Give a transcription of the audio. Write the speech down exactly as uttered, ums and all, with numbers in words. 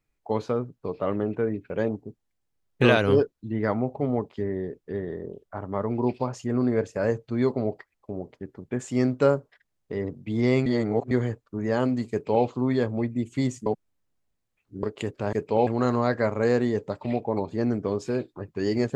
cosas totalmente diferentes. Claro. Entonces, digamos como que eh, armar un grupo así en la universidad de estudio, como que, como que tú te sientas eh, bien y en obvios estudiando y que todo fluya, es muy difícil porque estás que todo es una nueva carrera y estás como conociendo, entonces estoy en ese